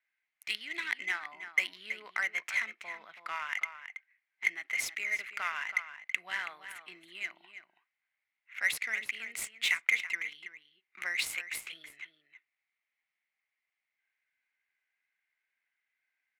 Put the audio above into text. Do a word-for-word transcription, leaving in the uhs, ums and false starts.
Do you not know that you are the temple of God, and that the Spirit of God dwells in you? First Corinthians chapter three, verse sixteen.